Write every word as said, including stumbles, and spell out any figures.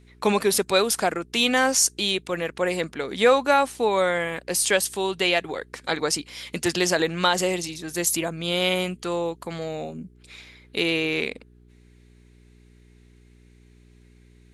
Como que usted puede buscar rutinas y poner, por ejemplo, yoga for a stressful day at work, algo así. Entonces le salen más ejercicios de estiramiento, como... eh,